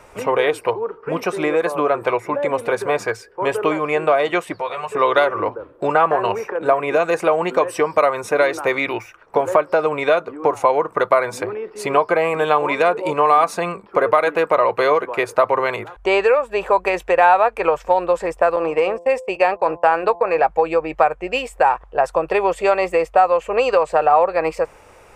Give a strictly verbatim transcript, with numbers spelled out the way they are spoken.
Sobre esto, muchos líderes durante los últimos tres meses. Me estoy uniendo a ellos y podemos lograrlo. Unámonos. La unidad es la única opción para vencer a este virus. Con falta de unidad, por favor, prepárense. Si no creen en la unidad y no la hacen, prepárate para lo peor que está por venir. Tedros dijo que esperaba que los fondos estadounidenses sigan contando con el apoyo bipartidista. Las contribuciones de Estados Unidos a la organización